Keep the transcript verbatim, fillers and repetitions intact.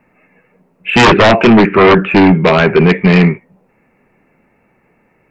She is often referred to by the nickname